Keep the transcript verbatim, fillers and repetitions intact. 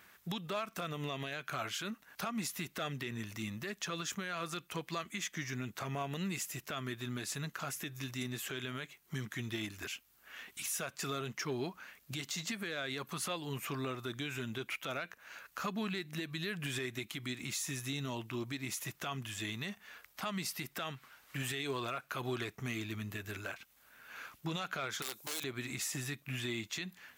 Bu dar tanımlamaya karşın tam istihdam denildiğinde çalışmaya hazır toplam iş gücünün tamamının istihdam edilmesinin kastedildiğini söylemek mümkün değildir. İktisatçıların çoğu geçici veya yapısal unsurları da göz önünde tutarak kabul edilebilir düzeydeki bir işsizliğin olduğu bir istihdam düzeyini tam istihdam düzeyi olarak kabul etme eğilimindedirler. Buna karşılık böyle bir işsizlik düzeyi için